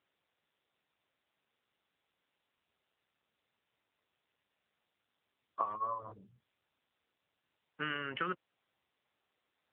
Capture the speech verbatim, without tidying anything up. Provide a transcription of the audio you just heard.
哦，嗯，就是